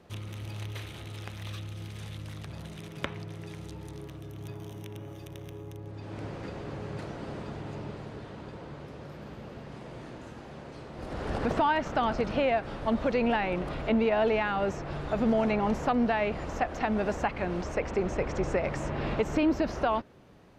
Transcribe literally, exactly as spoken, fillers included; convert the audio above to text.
The fire started here on Pudding Lane in the early hours of the morning on Sunday, September the second, sixteen sixty-six. It seems to have started